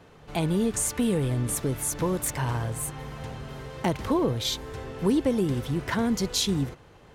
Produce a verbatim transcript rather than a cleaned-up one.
any experience with sports cars. At Porsche, we believe you can't achieve